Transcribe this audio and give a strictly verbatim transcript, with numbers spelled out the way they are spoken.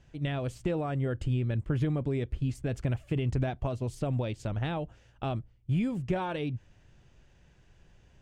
right now is still on your team and presumably a piece that's going to fit into that puzzle some way, somehow. Um, you've got a